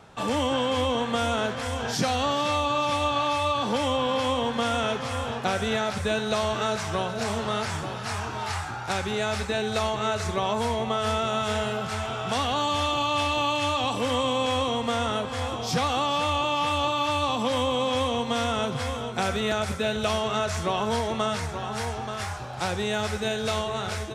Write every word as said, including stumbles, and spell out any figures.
اومد شاه اومد ابی عبدالله از راه اومد ابی عبدالله از راه اومد ماه اومد شاه اومد ابی عبدالله از راه اومد ابی عبدالله